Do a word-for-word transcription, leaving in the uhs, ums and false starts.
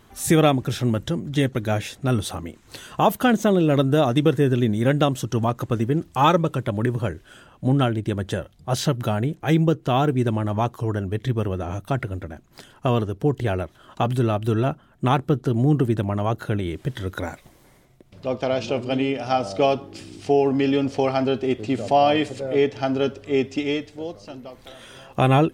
சிவராமகிருஷ்ணன் மற்றும் ஜெயபிரகாஷ் நல்லுசாமி. ஆப்கானிஸ்தானில் நடந்த அதிபர் தேர்தலின் இரண்டாம் சுற்று வாக்குப்பதிவின் ஆரம்பகட்ட முடிவுகள் முன்னாள் நிதியமைச்சர் அஷ்ரப் கானி ஐம்பத்தி ஆறு வீதமான வாக்குகளுடன் வெற்றி பெறுவதாக காட்டுகின்றன. அவரது போட்டியாளர் அப்துல்லா அப்துல்லா நாற்பத்து மூன்று வீதமான வாக்குகளையே பெற்றிருக்கிறார். Doctor Ashraf Ghani has got four million four hundred eighty-five thousand eight hundred eighty-eight votes and Doctor ஆனால்